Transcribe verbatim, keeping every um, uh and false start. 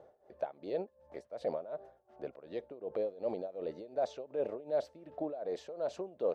También esta semana del proyecto europeo denominado Leyendas sobre ruinas circulares. Son asuntos